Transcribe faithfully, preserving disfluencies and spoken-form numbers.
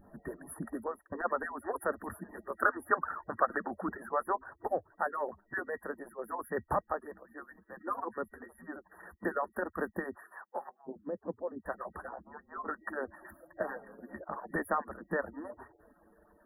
L'hémicycle de Wolfgang Amadeus Mozart pour finir notre émission. On parlait beaucoup des oiseaux. Bon, alors, le maître des oiseaux, c'est Papageno. J'ai eu l'énorme plaisir de l'interpréter au Metropolitan Opera à New York euh, en décembre dernier.